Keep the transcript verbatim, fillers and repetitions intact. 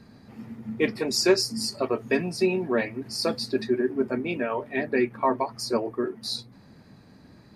It consists of a benzene ring substituted with amino and a carboxyl groups.